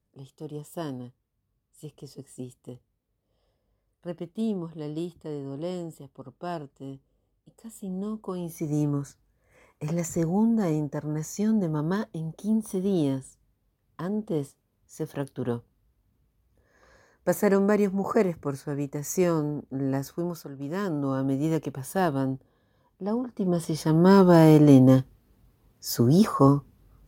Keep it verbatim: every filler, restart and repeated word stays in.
la historia sana, si es que eso existe. Repetimos la lista de dolencias por parte y casi no coincidimos. Es la segunda internación de mamá en quince días. Antes se fracturó. Pasaron varias mujeres por su habitación, las fuimos olvidando a medida que pasaban. La última se llamaba Elena. Su hijo